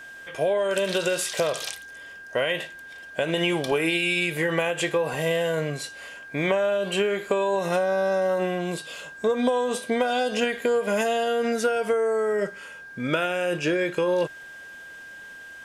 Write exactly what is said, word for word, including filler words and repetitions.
Pour it into this cup, right? And then you wave your magical hands. Magical hands, the most magic of hands ever. Magical